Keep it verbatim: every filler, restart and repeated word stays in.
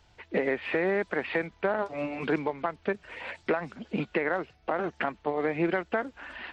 eh, se presenta un rimbombante plan integral para el campo de Gibraltar,